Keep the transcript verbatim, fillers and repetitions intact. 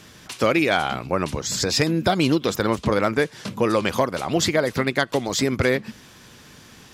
Historia. Bueno, pues sesenta minutos tenemos por delante con lo mejor de la música electrónica, como siempre.